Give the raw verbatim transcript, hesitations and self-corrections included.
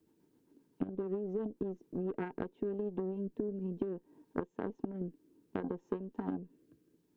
And the reason is we are actually doing two major assessments at the same time.